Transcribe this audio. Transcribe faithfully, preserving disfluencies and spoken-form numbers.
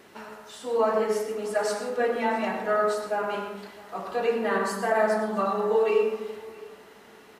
v súlade s tými zaslúbeniami a proroctvami, o ktorých nám stará zmluva hovorí,